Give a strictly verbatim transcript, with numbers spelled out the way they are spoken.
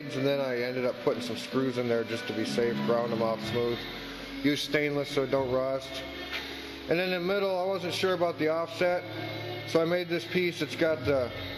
And then I ended up putting some screws in there just to be safe, ground them off smooth. Use stainless so it don't rust. And in the middle, I wasn't sure about the offset, so I made this piece. It's got the